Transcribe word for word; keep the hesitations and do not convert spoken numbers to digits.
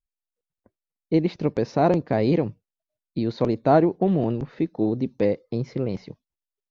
Eles tropeçaram e caíram? e o solitário homônimo ficou de pé em silêncio.